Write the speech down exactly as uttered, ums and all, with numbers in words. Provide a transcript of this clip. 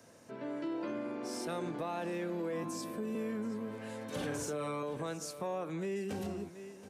Somebody waits for you, just so once for me.